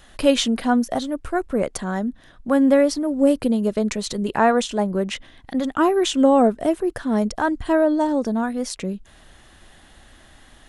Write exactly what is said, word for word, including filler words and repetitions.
Cation comes at an appropriate time when there is an awakening of interest in the Irish language and in Irish lore of every kind unparalleled in our history.